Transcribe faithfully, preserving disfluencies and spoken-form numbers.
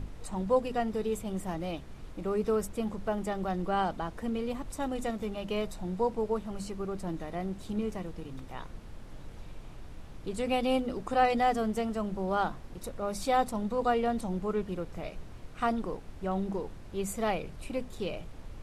정보기관들이 생산해 로이드 오스틴 국방장관과 마크 밀리 합참의장 등에게 정보보고 형식으로 전달한 기밀 자료들입니다. 이 중에는 우크라이나 전쟁 정보와 러시아 정부 관련 정보를 비롯해 한국, 영국, 이스라엘, 튀르키예,